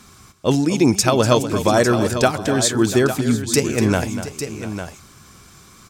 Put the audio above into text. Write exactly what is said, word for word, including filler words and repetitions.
A leading telehealth provider with doctors who are there for you day and night.